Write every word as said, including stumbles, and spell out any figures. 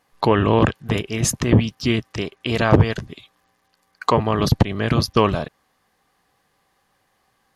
Color de este billete era verde, como los primeros dólares.